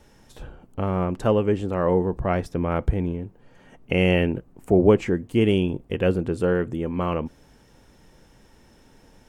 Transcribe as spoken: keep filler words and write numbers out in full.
Um, televisions are overpriced, in my opinion, and for what you're getting, it doesn't deserve the amount of